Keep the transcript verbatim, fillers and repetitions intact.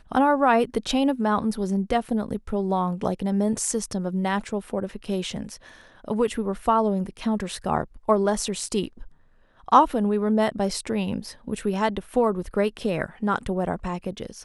On our right, the chain of mountains was indefinitely prolonged like an immense system of natural fortifications, of which we were following the counterscarp, or lesser steep. Often we were met by streams, which we had to ford with great care, not to wet our packages.